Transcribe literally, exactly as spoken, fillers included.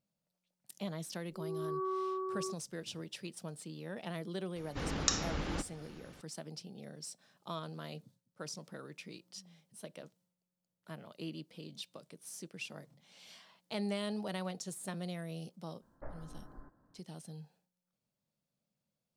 And I started going on personal spiritual retreats once a year. And I literally read this book every single year for seventeen years on my personal prayer retreat. It's like a, I don't know, eighty page book. It's super short. And then when I went to seminary, about, when was that? two thousand